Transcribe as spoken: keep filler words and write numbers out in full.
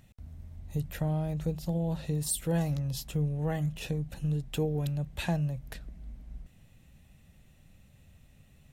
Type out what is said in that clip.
He tried with all his strength to wrench open the door in a panic.